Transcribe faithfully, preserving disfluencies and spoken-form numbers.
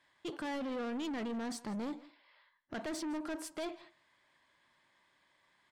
に帰るようになりましたね。私もかつて